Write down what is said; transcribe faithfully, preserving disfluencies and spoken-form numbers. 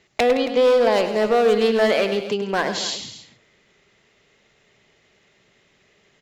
every day like never really learn anything much